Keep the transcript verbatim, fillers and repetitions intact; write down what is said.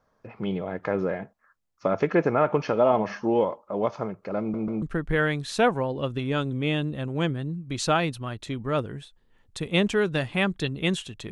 تحميني وهكذا يعني. ففكرة إن أنا أكون شغال على مشروع أو أفهم الكلام ده. Preparing several of the young men and women, besides my two brothers, to enter the Hampton Institute.